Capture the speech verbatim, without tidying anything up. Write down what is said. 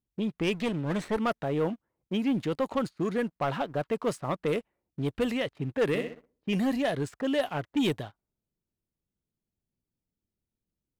ᱤᱧ ᱯᱮᱜᱮᱞ ᱢᱚᱬᱮ ᱥᱮᱨᱢᱟ ᱛᱟᱭᱚᱢ ᱤᱧᱨᱮᱱ ᱡᱚᱛᱚᱠᱷᱚᱱ ᱥᱩᱨ ᱨᱮᱱ ᱯᱟᱲᱦᱟᱜ ᱜᱟᱛᱮ ᱠᱚ ᱥᱟᱶᱛᱮ ᱧᱮᱯᱮᱞ ᱨᱮᱭᱟᱜ ᱪᱤᱱᱛᱟᱹ ᱨᱮ ᱪᱤᱱᱦᱟᱹ ᱨᱮᱭᱟᱜ ᱨᱟᱹᱥᱠᱟᱹ ᱞᱮ ᱟᱹᱲᱛᱤ ᱮᱫᱟ ᱾